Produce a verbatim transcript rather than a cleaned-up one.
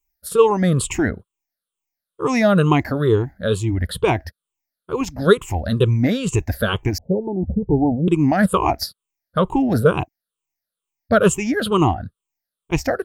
still remains true. Early on in my career, as you would expect, I was grateful and amazed at the fact that so many people were reading my thoughts. How cool was that? But as the years went on, I started